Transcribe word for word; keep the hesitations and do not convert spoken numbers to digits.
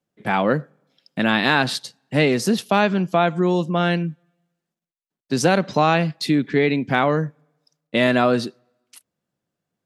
power. And I asked, hey, is this five and five rule of mine, does that apply to creating power? And I was